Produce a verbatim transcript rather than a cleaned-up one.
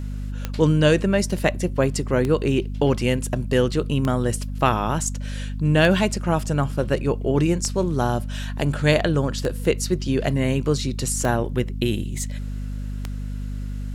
will know the most effective way to grow your e- audience and build your email list fast, know how to craft an offer that your audience will love, and create a launch that fits with you and enables you to sell with ease.